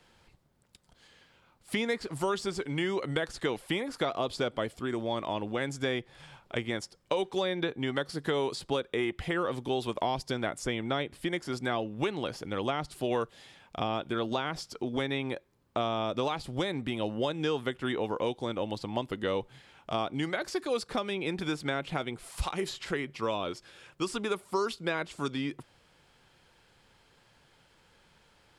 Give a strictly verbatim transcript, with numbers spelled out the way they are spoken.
Phoenix versus New Mexico. Phoenix got upset by three to one on Wednesday against Oakland. New Mexico split a pair of goals with Austin that same night. Phoenix is now winless in their last four. Uh, their last winning, uh, the last win being a one nil victory over Oakland almost a month ago. Uh, New Mexico is coming into this match having five straight draws. This will be the first match for the